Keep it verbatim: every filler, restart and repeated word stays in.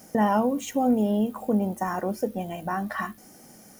แล้วช่วงนี้คุณนินจารู้สึกยังไงบ้างคะ